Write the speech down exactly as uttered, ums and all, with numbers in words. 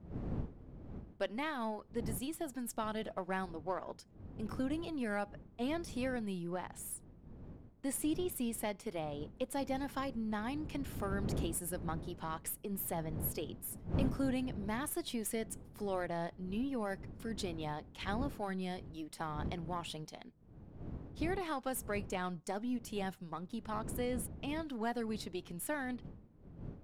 But now, the disease has been spotted around the world, including in Europe and here in the U S. The C D C said today it's identified nine confirmed cases of monkeypox in seven states, including Massachusetts, Florida, New York, Virginia, California, Utah, and Washington. Here to help us break down W T F monkeypox is and whether we should be concerned,